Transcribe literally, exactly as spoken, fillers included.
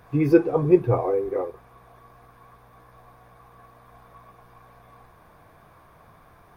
Die sind am Hintereingang.